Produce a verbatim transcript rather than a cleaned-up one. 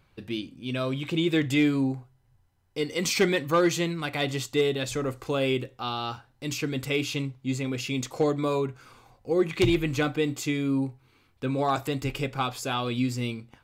the beat. You know, you can either do an instrument version like I just did. I sort of played uh, instrumentation using Machine's chord mode, or you could even jump into the more authentic hip-hop style using